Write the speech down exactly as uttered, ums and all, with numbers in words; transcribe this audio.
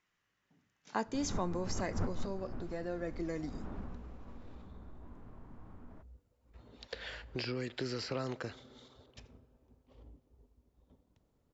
Artists from both sides also work together regularly. Джой, ты засранка.